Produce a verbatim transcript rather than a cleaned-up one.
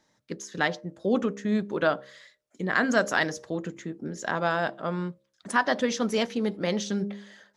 gibt es vielleicht einen Prototyp oder den Ansatz eines Prototypens, aber ähm, es hat natürlich schon sehr viel mit Menschen